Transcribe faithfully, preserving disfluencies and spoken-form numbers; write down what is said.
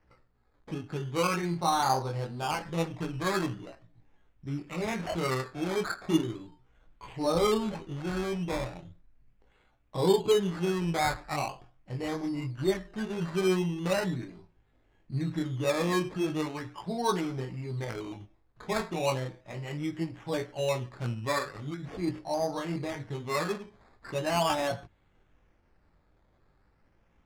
to converting files that have not been converted yet? The answer is to close Zoom down, open Zoom back up, and then when you get to the Zoom menu, you can go to the recording that you made, click on it, and then you can click on Convert. And you can see it's already been converted. So now I have